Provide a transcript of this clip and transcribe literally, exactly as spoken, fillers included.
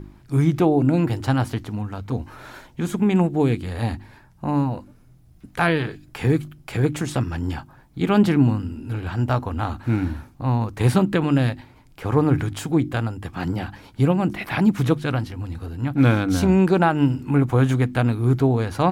의도는 괜찮았을지 몰라도 유승민 후보에게 어, 딸 계획, 계획 출산 맞냐 이런 질문을 한다거나 음. 어, 대선 때문에 결혼을 늦추고 있다는데 맞냐 이런 건 대단히 부적절한 질문이거든요. 네네. 친근함을 보여주겠다는 의도에서